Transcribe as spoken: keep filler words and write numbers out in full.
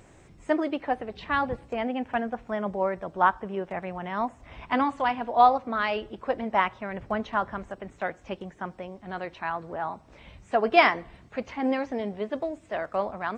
Simply because if a child is standing in front of the flannel board, they'll block the view of everyone else. And also I have all of my equipment back here, and if one child comes up and starts taking something, another child will. So again, pretend there's an invisible circle around